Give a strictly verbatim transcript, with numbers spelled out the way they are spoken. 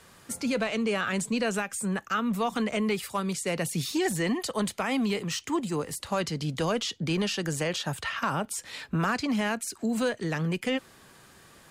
Ist hier bei N D R eins Niedersachsen am Wochenende. Ich freue mich sehr, dass Sie hier sind. Und bei mir im Studio ist heute die Deutsch-Dänische Gesellschaft Harz, Martin Herz, Uwe Langnickel.